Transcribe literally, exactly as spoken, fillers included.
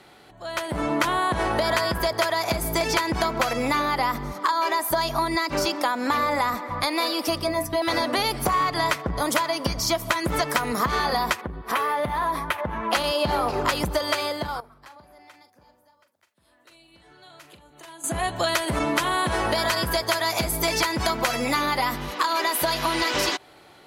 Pero hice todo este llanto por nada. Ahora soy una chica mala. And now you kicking and screaming a big toddler. Don't try to get your friends to come holla. Holla. Ayo, I used to lay low. I wasn't in the clubs, I was... Se puede más. Pero hice todo este llanto por nada. Ahora soy una chica